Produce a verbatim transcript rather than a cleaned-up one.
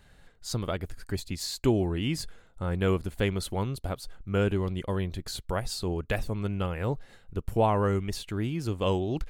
some of Agatha Christie's stories. I know of the famous ones, perhaps Murder on the Orient Express or Death on the Nile, the Poirot mysteries of old,